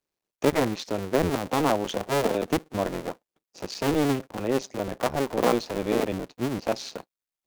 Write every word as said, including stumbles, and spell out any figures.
Tegemist on venna tänavuse hooaja tippmargiga, sest senini on eestlane kahel korral serveerinud viis ässa.